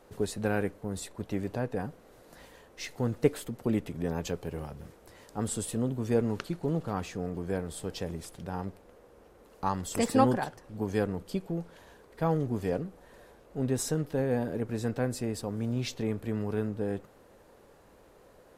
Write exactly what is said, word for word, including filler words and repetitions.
considerare consecutivitatea și contextul politic din acea perioadă. Am susținut guvernul Chicu nu ca și un guvern socialist, dar am, am susținut Tehnocrat. guvernul Chicu ca un guvern unde sunt reprezentanții sau miniștrii, în primul rând,